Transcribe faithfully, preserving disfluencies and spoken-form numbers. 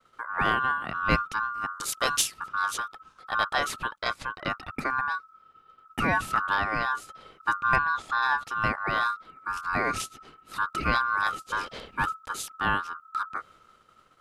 inventing and dispensing with music in a desperate effort at economy. Terrified areas that many five to their rear was nourished for terrorized with the spirit of people.